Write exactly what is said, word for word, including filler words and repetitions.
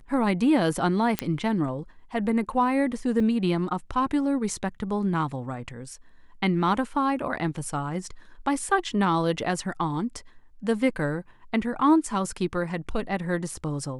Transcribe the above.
Her ideas on life in general had been acquired through the medium of popular, respectable novel writers, and modified or emphasized by such knowledge as her aunt, the vicar, and her aunt's housekeeper had put at her disposal.